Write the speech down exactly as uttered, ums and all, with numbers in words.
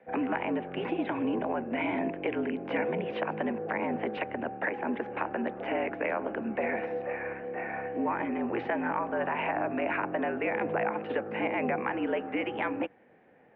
I'm flying to Fiji, don't need no advance. Italy, Germany, shopping in France. They checking the price, I'm just popping the tags. They all look embarrassed. Wanting and wishing on all that I have. May hop in a Lear and fly off to Japan. Got money like Diddy, I'm making